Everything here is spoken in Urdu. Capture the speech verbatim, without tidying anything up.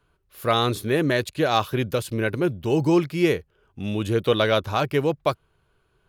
فرانس نے میچ کے آخری دس منٹ میں دو گول کیے! مجھے تو لگا تھا کہ وہ پک